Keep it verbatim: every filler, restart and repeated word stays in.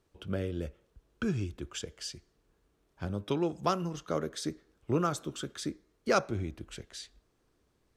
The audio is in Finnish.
meille pyhitykseksi. Hän on tullut vanhurskaudeksi, lunastukseksi ja pyhitykseksi.